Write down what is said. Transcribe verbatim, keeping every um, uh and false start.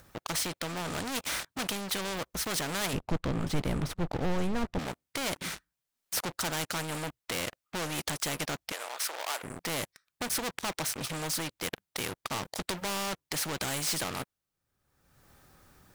おかしいと思うのに、まあ、現状そうじゃないことの事例もすごく多いなと思って、すごく課題感に思って フォービー 立ち上げたっていうのがすごいあるので、まあ、すごいパーパスに紐づいてるっていうか、言葉ってすごい大事だなって